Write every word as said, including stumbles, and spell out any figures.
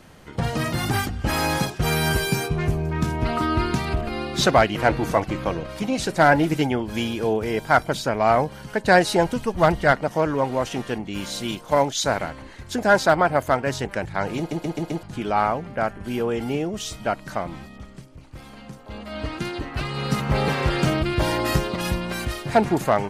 สบายดีท่านผู้ฟังที่เคารพที่นี่สถานีวิทยุ วี โอ เอ ภาคภาษาลาวกระจายเสียงทุกๆวันจากนครหลวงวอชิงตันดีซีของสหรัฐซึ่งท่านสามารถรับฟังได้เช่นกันทางอินที่ ลาว ดอท วี โอ เอ นิวส์ ดอท คอม ท่านผู้ฟัง